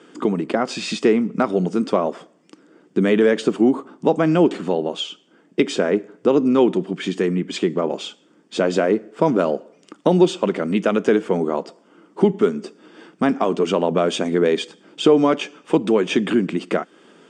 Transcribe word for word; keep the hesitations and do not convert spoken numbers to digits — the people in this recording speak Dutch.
Het communicatiesysteem naar honderdtwaalf. De medewerkster vroeg wat mijn noodgeval was. Ik zei dat het noodoproepsysteem niet beschikbaar was. Zij zei van wel. Anders had ik haar niet aan de telefoon gehad. Goed punt. Mijn auto zal al buis zijn geweest. So much voor Deutsche Gründlichkeit.